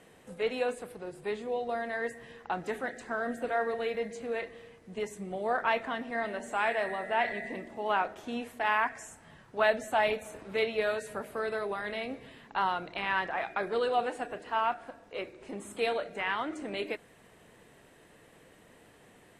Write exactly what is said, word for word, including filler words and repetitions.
Videos, so for those visual learners, um, different terms that are related to it. This more icon here on the side, I love that. You can pull out key facts, websites, videos for further learning. Um, and I, I really love this at the top. It can scale it down to make it